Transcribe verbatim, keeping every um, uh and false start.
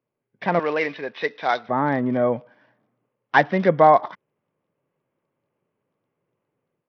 kind of relating to the TikTok Vine, you know, I think about